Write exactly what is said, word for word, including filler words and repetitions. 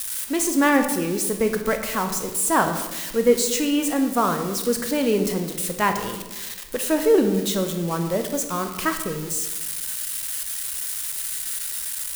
Missus Merrithew's, the big brick house itself, with its trees and vines, was clearly intended for Daddy, but for whom, the children wondered, was Aunt Kathie's?